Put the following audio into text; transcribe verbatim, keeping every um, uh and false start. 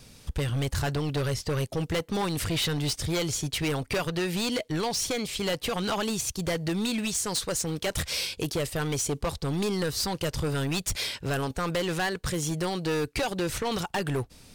Permettra donc de restaurer complètement une friche industrielle située en cœur de ville, l'ancienne filature Norlis qui date de mille huit cent soixante-quatre et qui a fermé ses portes en mille neuf cent quatre-vingt-huit. Valentin Belval, président de Cœur de Flandre Agglo.